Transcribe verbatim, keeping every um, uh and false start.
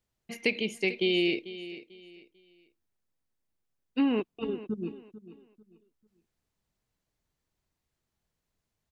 素敵素敵。うんうんうん。